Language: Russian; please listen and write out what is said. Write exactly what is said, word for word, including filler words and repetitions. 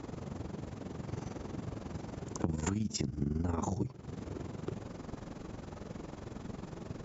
выйти нахуй.